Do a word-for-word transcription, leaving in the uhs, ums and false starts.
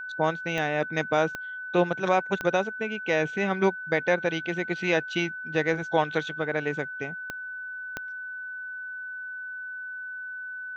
Response नहीं आया अपने पास। तो मतलब आप कुछ बता सकते हैं कि कैसे हम लोग बेटर तरीके से किसी अच्छी जगह से स्पॉन्सरशिप वगैरह ले सकते हैं।